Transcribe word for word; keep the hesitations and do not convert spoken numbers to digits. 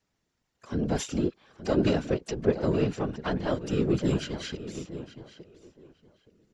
Conversely, don't be afraid to break away from unhealthy relationships.